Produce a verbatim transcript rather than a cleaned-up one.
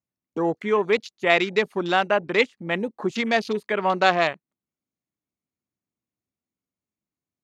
Tokyo ਵਿੱਚ cherry ਦੇ ਫੁੱਲਾਂ ਦਾ ਦ੍ਰਿਸ਼ ਮੈਨੂੰ ਖੁਸ਼ੀ ਮਹਿਸੂਸ ਕਰਵਾਉਂਦਾ ਹੈ।